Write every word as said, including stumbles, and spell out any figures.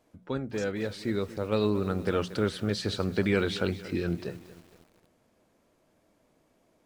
El puente había sido cerrado durante los tres meses anteriores al incidente.